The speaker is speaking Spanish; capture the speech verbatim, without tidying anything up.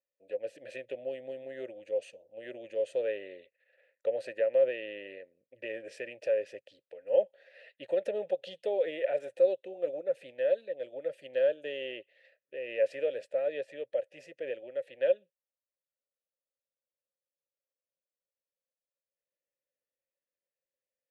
Yo me, me siento muy, muy, muy orgulloso, muy orgulloso de, ¿cómo se llama? De, de, de ser hincha de ese equipo, ¿no? Y cuéntame un poquito, eh, ¿has estado tú en alguna final? ¿En alguna final de, de- has ido al estadio, has sido partícipe de alguna final?